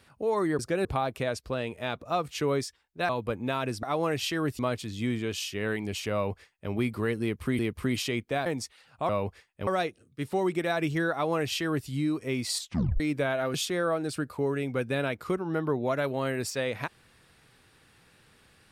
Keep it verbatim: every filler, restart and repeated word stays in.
or your good podcast playing app of choice. That, but not as I want to share with you much as you just sharing the show, and we greatly appreciate appreciate that. And all right, before we get out of here, I want to share with you a story that I would share on this recording, but then I couldn't remember what I wanted to say.